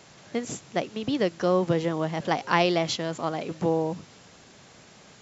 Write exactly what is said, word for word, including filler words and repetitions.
then like maybe the girl version will have like eyelashes or like bow